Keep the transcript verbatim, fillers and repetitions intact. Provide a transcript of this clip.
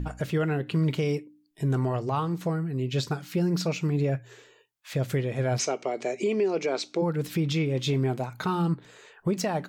If you want to communicate in the more long form and you're just not feeling social media, feel free to hit us up at that email address, boardwithvg at gmail dot com. We tag